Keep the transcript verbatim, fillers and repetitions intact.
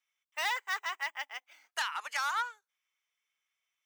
打不着。